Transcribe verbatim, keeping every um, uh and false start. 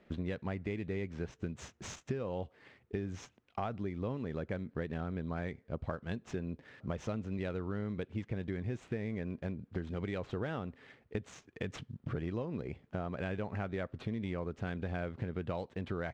and yet my day-to-day existence still is oddly lonely. Like I'm right now, I'm in my apartment and my son's in the other room, but he's kind of doing his thing and, and there's nobody else around. It's it's pretty lonely. Um, and I don't have the opportunity all the time to have kind of adult interaction